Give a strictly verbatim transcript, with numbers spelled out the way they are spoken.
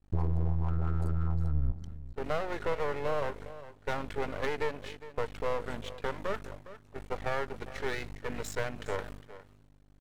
So now we got our log down to an eight inch by twelve inch timber with the heart of the tree in the center.